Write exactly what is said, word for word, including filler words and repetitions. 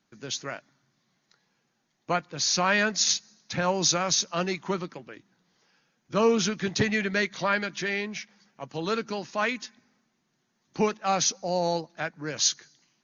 this threat. But the science tells us unequivocally, those who continue to make climate change a political fight put us all at risk.